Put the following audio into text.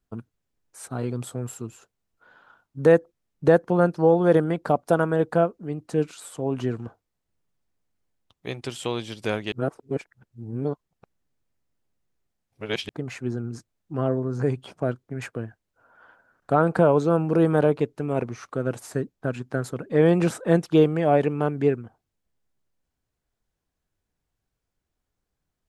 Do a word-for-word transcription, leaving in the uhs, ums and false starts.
Saygım sonsuz. Dead, Deadpool and Wolverine mi? Kaptan Amerika Winter Soldier mı? Winter Soldier der geç. Biraz boş. Ne Böyle şey. demiş bizim Marvel zevki farklıymış baya. Kanka o zaman burayı merak ettim harbi şu kadar se- tercihten sonra. Avengers Endgame mi? Iron Man bir mi?